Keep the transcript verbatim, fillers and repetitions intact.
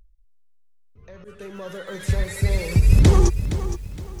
Everything Mother Earth says.